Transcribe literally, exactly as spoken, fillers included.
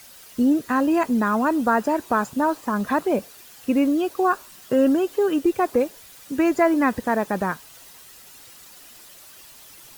ᱤᱧ ᱟᱞᱮᱭᱟᱜ ᱱᱟᱣᱟᱱ ᱵᱟᱡᱟᱨ ᱯᱟᱥᱱᱟᱣ ᱥᱟᱸᱜᱷᱟᱨ ᱨᱮ ᱠᱤᱨᱤᱧᱤᱭᱟᱹ ᱠᱚᱣᱟᱜ ᱟᱹᱱᱟᱹᱭᱠᱟᱹᱣ ᱤᱫᱤ ᱠᱟᱛᱮ ᱵᱮᱡᱟᱨᱤᱧ ᱟᱴᱠᱟᱨ ᱟᱠᱟᱫᱟ ᱾